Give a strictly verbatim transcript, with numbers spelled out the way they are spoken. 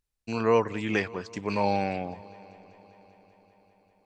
Un olor horrible después, tipo no